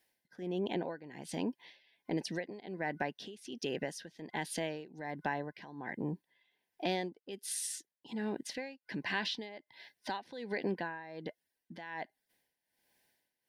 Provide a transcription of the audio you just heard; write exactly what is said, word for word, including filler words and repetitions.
Cleaning and Organizing, and it's written and read by Casey Davis with an essay read by Raquel Martin. And it's, you know, it's very compassionate, thoughtfully written guide that